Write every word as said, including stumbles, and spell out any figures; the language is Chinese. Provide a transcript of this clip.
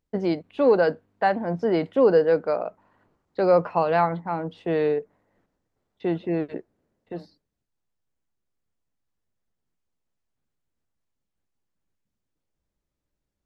自己住的单纯自己住的这个这个考量上去去去去，